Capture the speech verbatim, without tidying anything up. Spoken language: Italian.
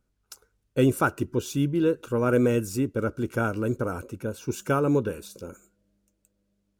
È infatti possibile trovare mezzi per applicarla in pratica su scala modesta.